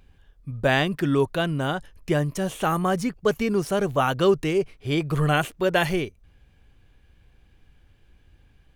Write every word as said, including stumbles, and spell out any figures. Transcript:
Bank लोकांना त्यांच्या सामाजिक पतीनुसार वागवते हे घृणास्पद आहे.